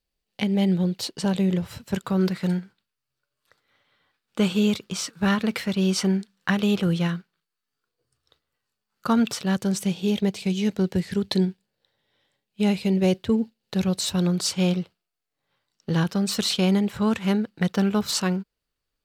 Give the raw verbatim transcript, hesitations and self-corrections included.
en mijn mond zal uw lof verkondigen. De Heer is waarlijk verrezen, Alleluia. Komt, laat ons de Heer met gejubel begroeten. Juichen wij toe, de rots van ons heil. Laat ons verschijnen voor hem met een lofzang.